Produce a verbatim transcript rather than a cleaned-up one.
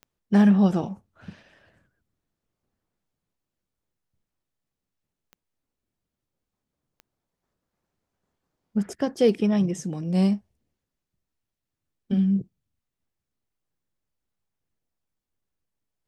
なるほど。ぶつかっちゃいけないんですもんね。うん。